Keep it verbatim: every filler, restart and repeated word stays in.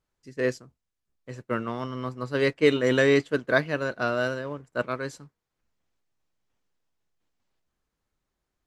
Sí sé eso. Ese, pero no, no, no, no sabía que él, él había hecho el traje a, a Daredevil. Está raro eso.